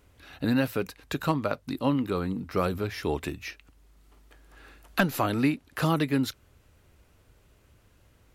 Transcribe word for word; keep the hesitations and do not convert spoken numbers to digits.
in an effort to combat the ongoing driver shortage. And finally, Cardigan's